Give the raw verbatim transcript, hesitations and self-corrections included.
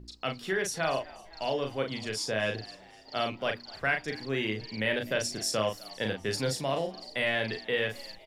I'm curious how all of what you just said um, like practically manifests itself in a business model, and if